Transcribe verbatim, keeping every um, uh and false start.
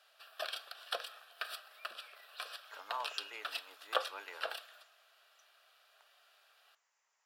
канал желейный медведь валера.